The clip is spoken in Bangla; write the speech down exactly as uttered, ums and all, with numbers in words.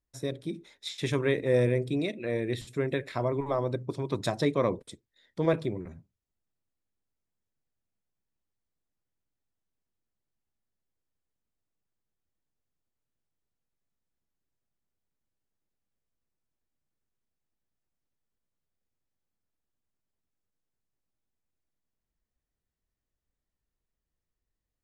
আছে আর কি, সেসব র্যাঙ্কিং এর রেস্টুরেন্টের খাবারগুলো আমাদের প্রথমত যাচাই করা উচিত। তোমার কি মনে হয়?